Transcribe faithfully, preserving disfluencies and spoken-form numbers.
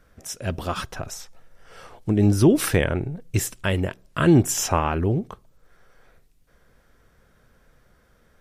erbracht hast. Und insofern ist eine Anzahlung